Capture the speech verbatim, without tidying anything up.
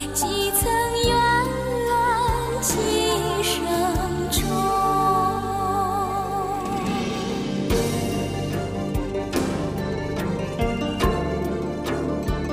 几曾缘乱几生中。